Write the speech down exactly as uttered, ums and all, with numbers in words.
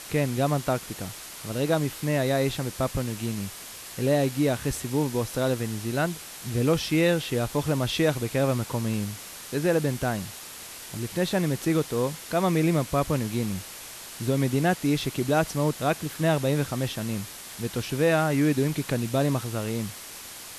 כן, גם אנטרקטיקה. אבל רגע המפנה היה אי שם בפפואה ניו גיני. אליה הגיע אחרי סיבוב באוסטרליה וניו זילנד, ולא שיער שיהפוך למשיח בקרב המקומיים. וזה לבינתיים. אז לפני שאני מציג אותו, כמה מילים על פפואה ניו גיני. זו מדינת אי שקיבלה עצמאות רק לפני ארבעים וחמש שנים, ותושביה היו ידועים כקניבלים אכזריים.